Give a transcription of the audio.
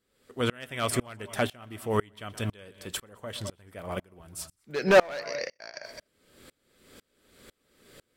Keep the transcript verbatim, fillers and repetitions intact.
Was there anything else you wanted to touch on before we jumped into to Twitter questions? I think we got a lot of good ones. No, I,